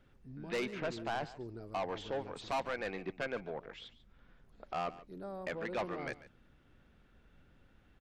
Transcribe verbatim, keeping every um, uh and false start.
They trespassed our sovereign and independent borders. Uh, every government